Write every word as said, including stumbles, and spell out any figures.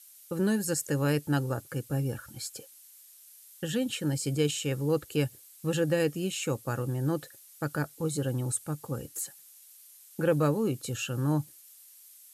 вновь застывает на гладкой поверхности. Женщина, сидящая в лодке, выжидает еще пару минут, пока озеро не успокоится. Гробовую тишину